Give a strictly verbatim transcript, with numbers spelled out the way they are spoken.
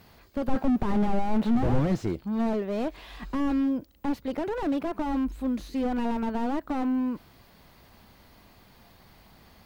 Tot acompanya, doncs, no? De moment sí. Molt bé. Um, Explica'ns una mica com funciona la nedada, com...